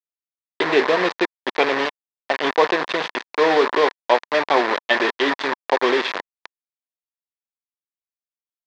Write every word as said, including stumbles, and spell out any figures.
In the domestic economy, an important change is slower growth of manpower and the aging population.